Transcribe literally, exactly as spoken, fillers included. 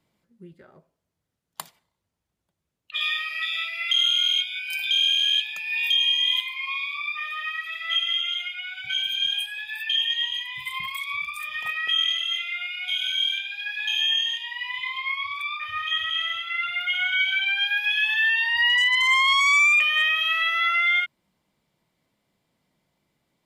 we go.